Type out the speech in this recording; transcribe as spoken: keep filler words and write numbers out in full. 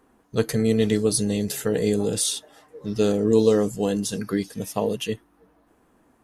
The community was named for Aeolus, the ruler of winds in Greek mythology.